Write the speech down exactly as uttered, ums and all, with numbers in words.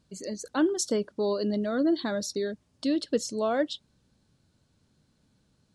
is unmistakable in the Northern Hemisphere due to its large